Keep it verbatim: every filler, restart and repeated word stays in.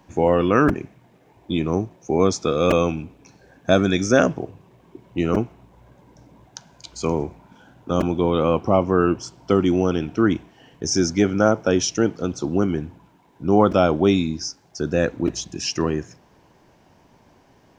for our learning, you know, for us to um, have an example, you know. So now I'm going to go to uh, Proverbs thirty-one and three. It says, give not thy strength unto women, nor thy ways to that which destroyeth.